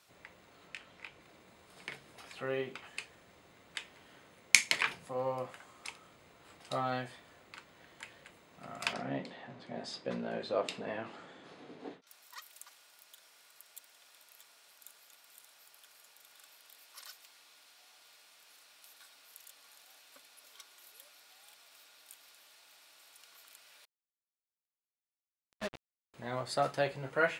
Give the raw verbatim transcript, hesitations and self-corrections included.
three, four, five. Alright, I'm just going to spin those off now. Now I'll start taking the pressure.